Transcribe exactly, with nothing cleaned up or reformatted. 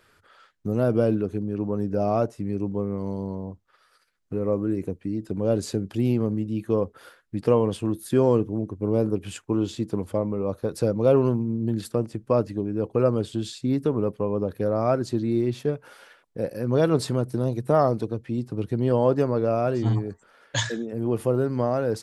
Non è bello che mi rubano i dati, mi rubano quelle robe lì, capito? Magari se prima mi dico, mi trovo una soluzione, comunque per vendere più sicuro il sito, non farmelo hackerare. Cioè, magari uno mi gli sto antipatico, vedo quello ha messo il sito, me lo provo ad hackerare, ci riesce, e, e magari non ci mette neanche tanto, capito? Perché mi odia magari e mi, e mi vuole fare del male,